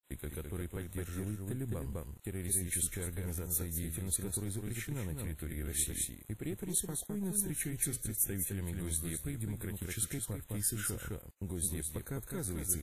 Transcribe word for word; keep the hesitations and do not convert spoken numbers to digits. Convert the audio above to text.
который поддерживает Талибан, террористическая организация, деятельность которой запрещена на территории России, и при этом спокойно встречается с представителями Госдепа и Демократической партии США. Госдеп пока отказывается